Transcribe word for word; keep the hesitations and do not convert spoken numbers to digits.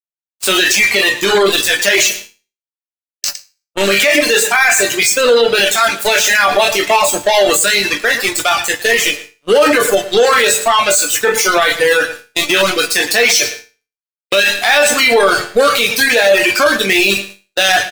so that you can endure the temptation. When we came to this passage, we spent a little bit of time fleshing out what the Apostle Paul was saying to the Corinthians about temptation. Wonderful, glorious promise of Scripture right there in dealing with temptation. But as we were working through that, it occurred to me that